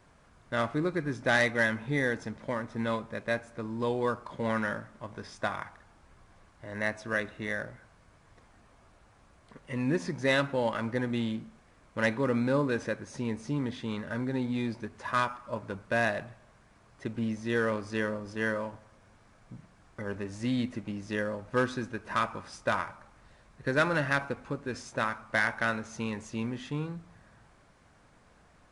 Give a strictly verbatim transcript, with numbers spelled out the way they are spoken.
Now if we look at this diagram here, it's important to note that that's the lower corner of the stock, and that's right here. In this example, I'm going to be, when I go to mill this at the C N C machine, I'm going to use the top of the bed to be zero, zero, zero, or the Z to be zero versus the top of stock, because I'm going to have to put this stock back on the C N C machine.